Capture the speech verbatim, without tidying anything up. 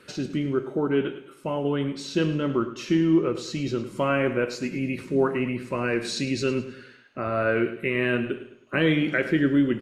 is being recorded following sim number two of season five. That's the eighty-four eighty-five season. Uh, and I, I figured we would